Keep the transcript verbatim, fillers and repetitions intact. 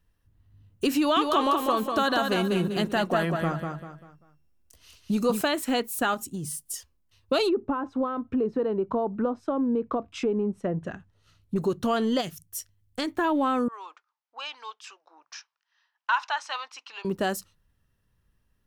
If you wan comot from third Avenue enter Gwarinpa, you go first head southeast. When you pass one place wey dem dey call Blossom Makeup Training Center, you go turn left, enter one road wey no too good. After seventy kilometers,